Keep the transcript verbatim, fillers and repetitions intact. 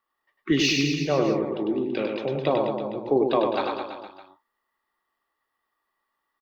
必须要有独立的通道能够到达。